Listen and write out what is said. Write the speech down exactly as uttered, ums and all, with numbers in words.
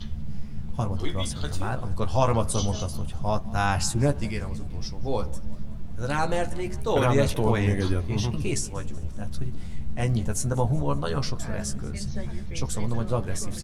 Harmadszor azt mondta már, amikor harmadszor mondta azt, hogy hatásszünet, ígérem az utolsó volt. Rá még tolni egy poént, és kész vagyunk. Tehát, hogy ennyi. Tehát szerintem a humor nagyon sokszor eszköz. Sokszor mondom, hogy az agresszív